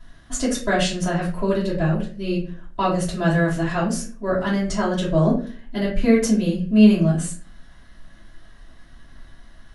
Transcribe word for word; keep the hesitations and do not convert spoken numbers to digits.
Last expressions I have quoted about the august mother of the house were unintelligible and appeared to me meaningless.